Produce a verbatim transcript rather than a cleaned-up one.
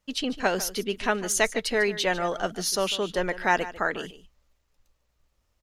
teaching post to become the Secretary General of the Social Democratic Party.